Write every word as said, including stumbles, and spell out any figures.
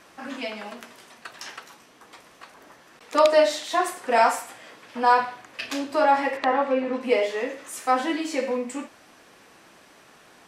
glinieniu. To też szastprast na półtora hektarowej rubieży sfarzyli się buńczucy